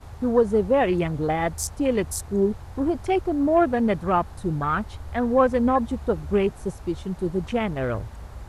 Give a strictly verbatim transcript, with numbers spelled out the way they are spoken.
He was a very young lad, still at school, who had taken more than a drop too much and was an object of great suspicion to the general.